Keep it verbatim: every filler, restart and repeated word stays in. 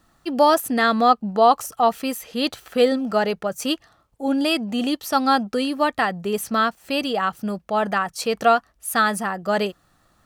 C बस नामक box office hit film गरेपछि उनले दिलीपसँग दुईवटा देशमा फेरि आफ्नो पर्दा क्षेत्र साझा गरे।